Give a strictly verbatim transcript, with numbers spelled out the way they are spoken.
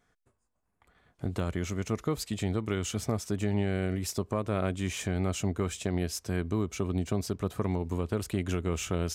Dariusz Wieczorkowski, dzień dobry. szesnasty dzień listopada, a dziś naszym gościem jest były przewodniczący Platformy Obywatelskiej Grzegorz